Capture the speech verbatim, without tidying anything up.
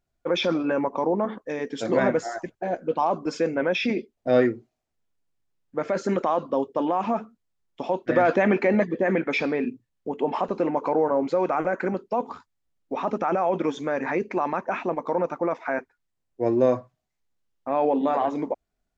يا باشا المكرونه آه، تسلقها تمام بس معاك. تبقى بتعض سنه، ماشي. ايوه. يبقى فيها سنه عضه وتطلعها. تحط بقى، ماشي. تعمل كانك بتعمل بشاميل، وتقوم حاطط المكرونه ومزود عليها كريمه طبخ، وحاطط عليها عود روزماري، هيطلع معاك احلى مكرونه تاكلها في حياتك. والله. اه والله العظيم، يبقى